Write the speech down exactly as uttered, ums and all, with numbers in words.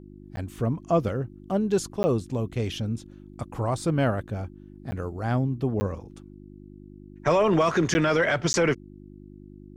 and from other, undisclosed locations across America and around the world. Hello and welcome to another episode of